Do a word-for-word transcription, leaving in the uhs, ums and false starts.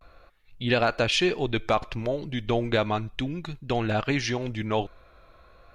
Il est rattaché au département du Donga Mantung dans la région du Nord.